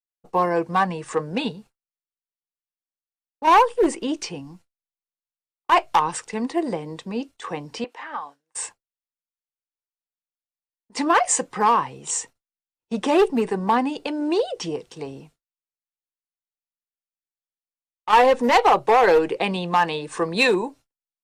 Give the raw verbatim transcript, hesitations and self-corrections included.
borrowed money from me. While he was eating, I asked him to lend me twenty pounds. To my surprise, he gave me the money immediately. I have never borrowed any money from you,